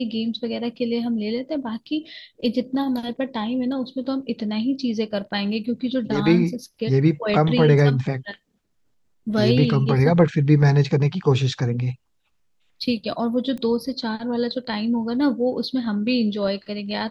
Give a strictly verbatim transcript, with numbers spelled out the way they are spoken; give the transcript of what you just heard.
Games वगैरह के लिए हम ले लेते हैं, बाकी ये जितना हमारे पास टाइम है ना उसमें तो हम इतना ही चीजें कर पाएंगे, क्योंकि जो ये भी डांस स्किट ये भी कम पोएट्री ये पड़ेगा सब इनफैक्ट. ये वही भी कम ये पड़ेगा, सब। बट फिर भी मैनेज करने की कोशिश करेंगे. ठीक है, और वो जो दो से चार वाला जो टाइम होगा ना वो उसमें हम भी इंजॉय करेंगे यार,